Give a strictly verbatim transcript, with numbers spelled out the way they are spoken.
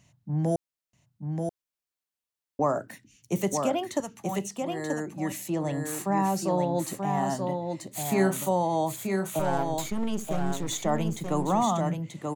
more, more work. If it's work. getting to the point, if it's getting where to the point you're feeling frazzled, feeling frazzled, and, and fearful, fearful, and too many things are starting to go wrong. Starting to go